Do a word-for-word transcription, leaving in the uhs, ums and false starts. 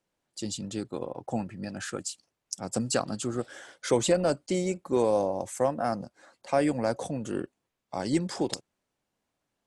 进行这个控制平面的设计啊。怎么讲呢？就是首先呢，第一个 front end 它用来控制啊 input